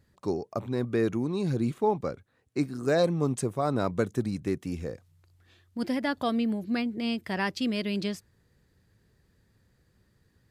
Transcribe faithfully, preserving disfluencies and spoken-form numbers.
को अपने बैरूनी हरीफों पर एक गैर मुनसिफाना बर्तरी देती है। मुत्तहिदा कौमी मूवमेंट ने कराची में रेंजर्स